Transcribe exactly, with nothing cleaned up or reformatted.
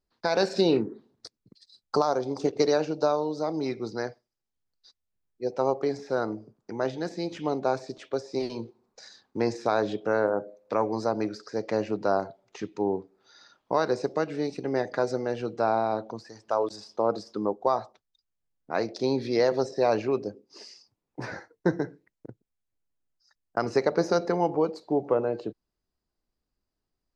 Cara, assim, claro, a gente ia querer ajudar os amigos, né? E eu tava pensando, imagina se a gente mandasse, tipo assim, mensagem pra, pra alguns amigos que você quer ajudar. Tipo, olha, você pode vir aqui na minha casa me ajudar a consertar os stories do meu quarto? Aí quem vier, você ajuda. A não ser que a pessoa tenha uma boa desculpa, né? Tipo,